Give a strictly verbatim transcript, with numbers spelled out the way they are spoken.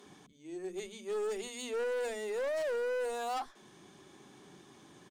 Yeah, yeah, yeah, yeah.